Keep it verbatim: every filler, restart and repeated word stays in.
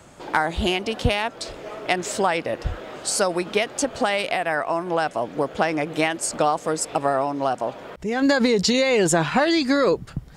are handicapped and flighted. So we get to play at our own level. We're playing against golfers of our own level. The M W G A is a hardy group.